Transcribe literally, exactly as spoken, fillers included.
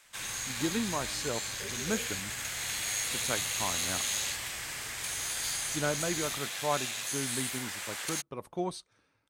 giving myself permission to take time out. You know, maybe I could have tried to do meetings if I could, but of course,